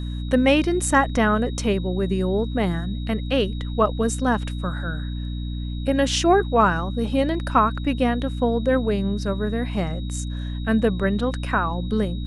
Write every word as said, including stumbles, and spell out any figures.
The maiden sat down at table with the old man and ate what was left for her. In a short while the hen and cock began to fold their wings over their heads, and the brindled cow blinked